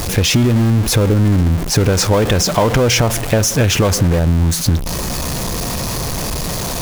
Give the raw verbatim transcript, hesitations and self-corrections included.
verschiedenen Pseudonymen, sodass Reuters Autorschaft erst erschlossen werden musste.